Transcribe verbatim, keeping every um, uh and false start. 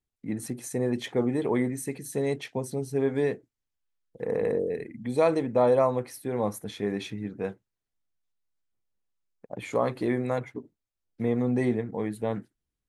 yedi sekiz senede çıkabilir. O yedi sekiz seneye çıkmasının sebebi e, güzel de bir daire almak istiyorum aslında şeyde, şehirde. Yani şu anki evimden çok memnun değilim. O yüzden